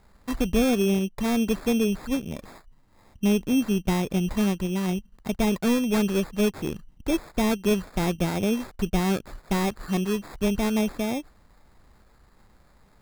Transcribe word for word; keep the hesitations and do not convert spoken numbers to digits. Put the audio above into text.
Possibility and time-descending sweetness, made easy by internal delight at thine own wondrous virtue. Didst thou give thy daughters to thy five hundred spent on thyself?